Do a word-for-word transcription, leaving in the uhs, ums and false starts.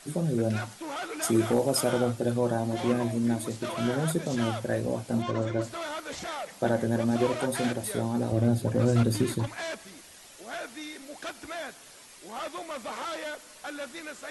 Bueno, y bueno, si puedo pasar dos, tres horas metido en el gimnasio escuchando música, me distraigo bastante, la verdad, para tener mayor concentración a la hora de hacer los ejercicios.